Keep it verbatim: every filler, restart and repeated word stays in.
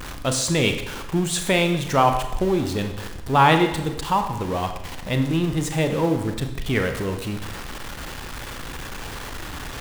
A snake, whose fangs dropped poison, glided to the top of the rock and leaned his head over to peer at Loki.